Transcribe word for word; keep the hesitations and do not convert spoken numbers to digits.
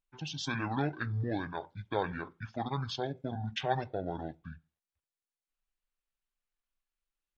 se celebró en Módena, Italia, y fue organizado por Luciano Pavarotti.